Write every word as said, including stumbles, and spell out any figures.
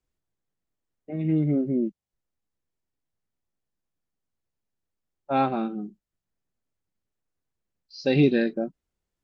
हम्म हम्म हम्म हम्म। हाँ हाँ हाँ। सही रहेगा।